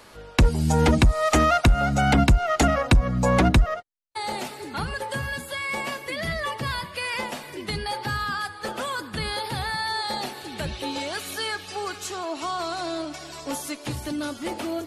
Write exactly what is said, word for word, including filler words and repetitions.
कितना भी